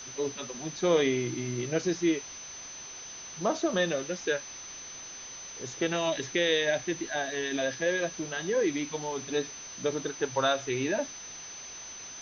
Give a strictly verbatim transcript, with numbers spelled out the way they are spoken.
me está gustando mucho y, y no sé si... Más o menos, no sé. Es que no, es que hace, eh, la dejé de ver hace un año y vi como tres, dos o tres temporadas seguidas